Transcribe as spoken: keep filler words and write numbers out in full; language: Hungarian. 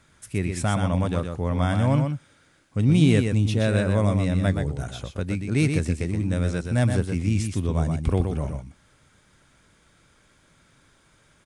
Ezt kérik számon a magyar kormányon, hogy miért nincs erre valamilyen megoldása. Pedig létezik egy úgynevezett Nemzeti Víztudományi Program.